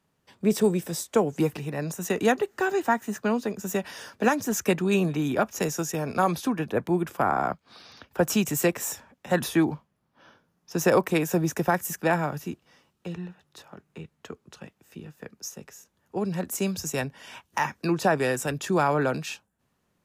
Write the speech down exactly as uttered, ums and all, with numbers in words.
vi to, vi forstår virkelig hinanden. Så siger jeg, ja, det gør vi faktisk med nogle ting. Så siger jeg, hvor lang tid skal du egentlig optage? Så siger han, nå, om studiet er booket fra, fra ti til seks, halv syv. Så siger jeg, okay, så vi skal faktisk være her og sige, elleve, tolv, et, to, tre, fire, fem, seks, otte og en halv time. Så siger han, ja, nu tager vi altså en two-hour lunch.